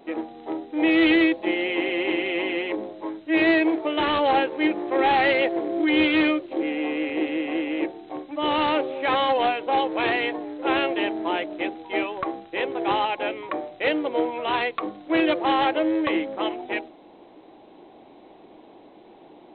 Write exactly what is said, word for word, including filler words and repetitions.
Knee-deep in flowers we'll stray, we'll keep the showers away. And if I kissed you in the garden, in the moonlight, will you pardon me? Come